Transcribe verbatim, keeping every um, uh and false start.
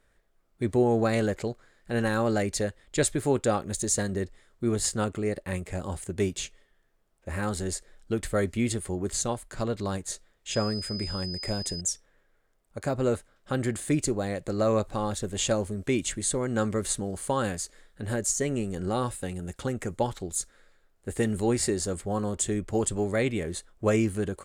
We bore away a little, and an hour later, just before darkness descended, we were snugly at anchor off the beach. The houses looked very beautiful, with soft-coloured lights showing from behind the curtains. A couple of hundred feet away at the lower part of the shelving beach we saw a number of small fires, and heard singing and laughing and the clink of bottles. The thin voices of one or two portable radios wavered across